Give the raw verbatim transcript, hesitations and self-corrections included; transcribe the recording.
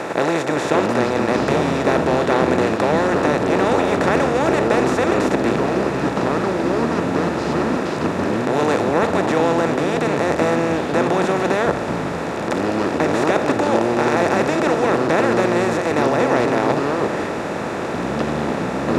at least do something and, and be that ball dominant guard that, you know, you kind of wanted Ben Simmons to be. Will it work with Joel Embiid and, and, and them boys over there? I'm skeptical. I, I think it'll work better than it is in L A right now.